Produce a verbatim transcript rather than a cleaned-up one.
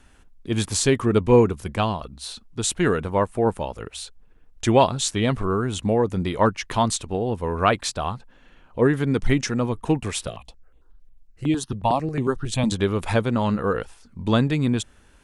It is the sacred abode of the gods, the spirit of our forefathers. To us, the emperor is more than the arch-constable of a Reichsstadt, or even the patron of a Kulturstadt. He is the bodily representative of heaven on earth, blending in his